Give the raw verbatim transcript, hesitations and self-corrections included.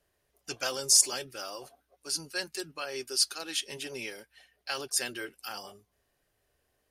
The balanced slide valve was invented by the Scottish engineer Alexander Allan.